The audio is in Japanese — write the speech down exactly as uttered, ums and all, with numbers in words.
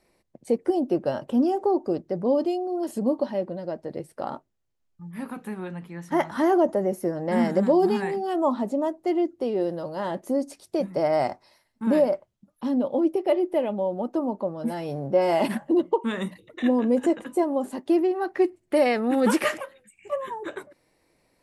チェックインっていうか、ケニア航空ってボーディングがすごく早くなかったですか？早かったような気がしは、ます。早かったですようんね。で、ボーディングうんはい。がもう始まってるっていうのが通知来てはい。て、はい。で、あの、置いてかれたらもう元も子もないんで、あのはい。もうめちゃくちゃもう叫びまくって、もう時間が